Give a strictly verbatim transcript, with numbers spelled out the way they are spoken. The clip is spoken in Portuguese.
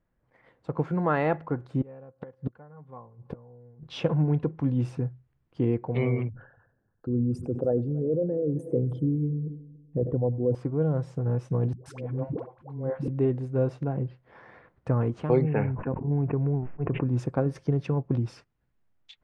Só que eu fui numa época que era perto do carnaval, então tinha muita polícia. Porque como Hum, turista traz dinheiro, né? Eles têm que é, ter uma boa segurança, né? Senão eles quebram o comércio deles da cidade. Então aí tinha pois é. muita, muita, muita polícia. Cada esquina tinha uma polícia.